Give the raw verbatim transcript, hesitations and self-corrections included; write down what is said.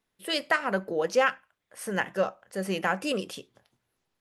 最大的国家是哪个？这是一道地理题。